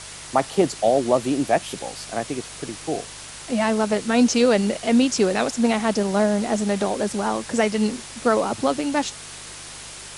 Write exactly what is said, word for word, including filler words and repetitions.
my kids all love eating vegetables, and I think it's pretty cool. Yeah, I love it. Mine too, and, and me too. And that was something I had to learn as an adult as well, because I didn't grow up loving vegetables.